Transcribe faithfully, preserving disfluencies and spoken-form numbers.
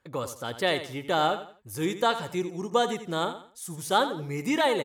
घोस्ताच्या ऍथलीटाक जैताखातीर उर्बा दितना सुसान उमेदीर आयलें.